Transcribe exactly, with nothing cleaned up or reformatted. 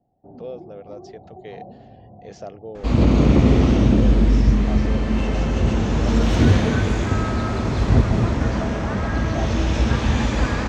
Todas, la verdad, siento que es algo que puedes hacer con una persona que es, pues, algo lamentable, ¿no?